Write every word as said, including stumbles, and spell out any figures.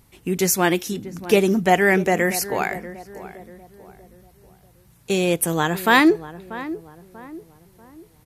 You just want to keep getting a better and better score. It's a lot of fun.